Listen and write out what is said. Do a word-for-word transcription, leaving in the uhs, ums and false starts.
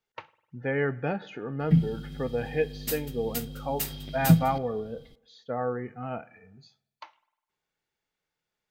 They are best remembered for the hit single and cult favorite "Starry Eyes".